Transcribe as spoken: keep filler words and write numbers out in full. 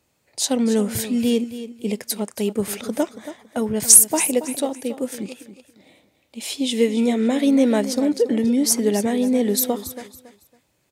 تشرملوه في الليل الا كنتو غطيبوه في الغدا اولا في الصباح الا كنتو غطيبوه في الليل. Les filles, je vais venir mariner ma viande. Le mieux, c'est de la mariner le soir